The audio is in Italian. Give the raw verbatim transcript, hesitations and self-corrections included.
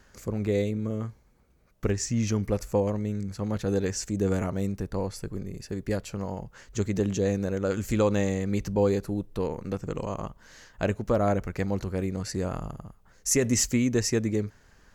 for un game, precision platforming, insomma c'ha delle sfide veramente toste, quindi se vi piacciono giochi del genere, la, il filone Meat Boy e tutto, andatevelo a, a recuperare perché è molto carino sia, sia di sfide sia di game.